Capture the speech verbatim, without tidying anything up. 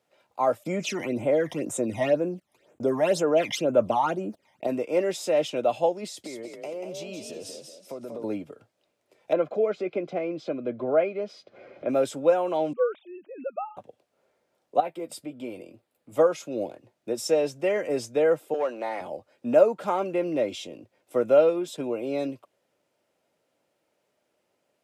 our future inheritance in heaven, the resurrection of the body, and the intercession of the Holy Spirit and Jesus for the believer. And of course, it contains some of the greatest and most well-known verses in the Bible. Like its beginning, verse one, that says, "There is therefore now no condemnation for those who are in